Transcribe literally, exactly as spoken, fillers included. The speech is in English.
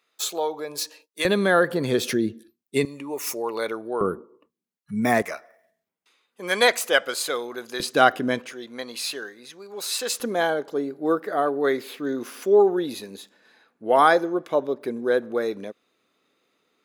slogans in American history into a four-letter word, MAGA. In the next episode of this documentary miniseries, we will systematically work our way through four reasons why the Republican red wave never